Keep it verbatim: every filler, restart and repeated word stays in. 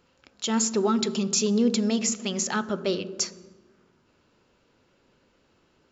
Just want to continue to mix things up a bit.